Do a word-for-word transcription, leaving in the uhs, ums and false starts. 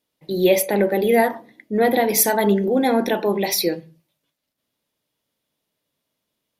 Y esta localidad no atravesaba ninguna otra población.